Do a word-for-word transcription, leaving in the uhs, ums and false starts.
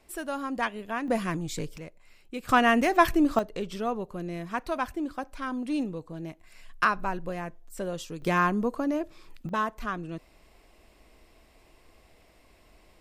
صدا هم دقیقاً به همین شکله. یک خواننده وقتی میخواد اجرا بکنه، حتی وقتی میخواد تمرین بکنه، اول باید صداش رو گرم بکنه، بعد تمرین.